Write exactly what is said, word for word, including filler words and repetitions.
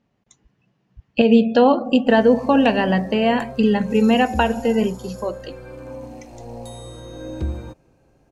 Editó y tradujo la "Galatea" y la primera parte del "Quijote".